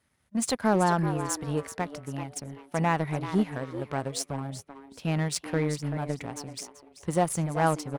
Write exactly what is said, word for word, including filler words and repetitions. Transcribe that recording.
Mister Carlyle mused, but he expected the answer, for neither had he heard of the brothers Thorne, tanners, curriers, and leather dressers, possessing a relative